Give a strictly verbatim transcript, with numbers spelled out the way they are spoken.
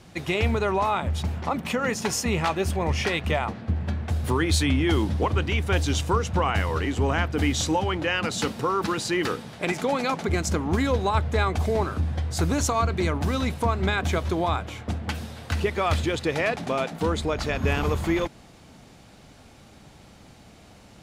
the game of their lives. I'm curious to see how this one will shake out. For E C U, one of the defense's first priorities will have to be slowing down a superb receiver. And he's going up against a real lockdown corner, so this ought to be a really fun matchup to watch. Kickoff's just ahead, but first let's head down to the field.